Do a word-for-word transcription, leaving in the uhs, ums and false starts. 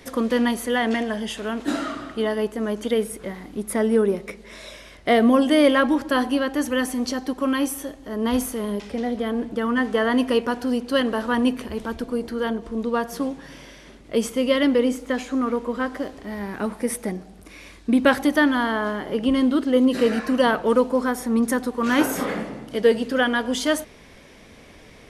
Konten naizela hemen Larresoron iragaiten baitira itzaldi horiek. Molde laburta argi batez beraz entxatuko naiz, naiz Keller jaunak jadanik aipatu dituen, barbanik aipatuko ditudan puntu batzu, eiztegiaren bereiztasun orokorrak aurkezten. Bi partetan eginen dut, lehenik egitura orokorraz mintzatuko naiz, edo egitura nagusiaz.